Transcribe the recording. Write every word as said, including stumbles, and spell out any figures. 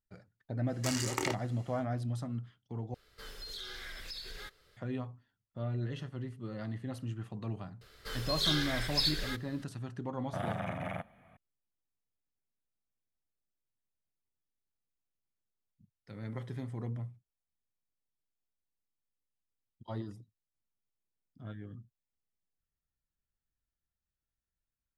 خدمات جنبي اكتر، عايز مطاعم، عايز مثلا خروجات صحيه. فالعيشه في الريف ب- يعني في ناس مش بيفضلوها يعني. انت اصلا سبق ليك قبل كده ان انت سافرت بره مصر يعني؟ تمام، رحت فين في اوروبا؟ كويس. ايوه.